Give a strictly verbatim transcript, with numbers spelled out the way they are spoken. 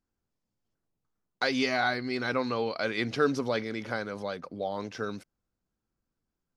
I, yeah, I mean, I don't know in terms of like any kind of like long term